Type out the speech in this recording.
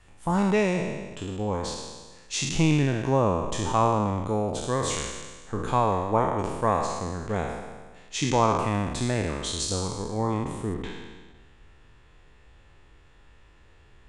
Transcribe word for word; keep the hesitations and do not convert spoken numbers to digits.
"Fine day," to the boys. She came in a glow to Holland and Gold's grocery, her collar white with frost from her breath. She bought a can of tomatoes as though it were Orient fruit.